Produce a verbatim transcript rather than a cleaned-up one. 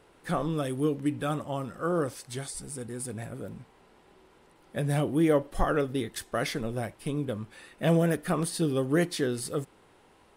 Come, thy will be done on earth just as it is in heaven. And that we are part of the expression of that kingdom. And when it comes to the riches of